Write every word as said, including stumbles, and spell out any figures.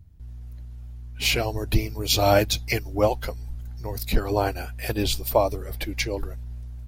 Shelmerdine resides in Welcome, North Carolina and is the father of two children.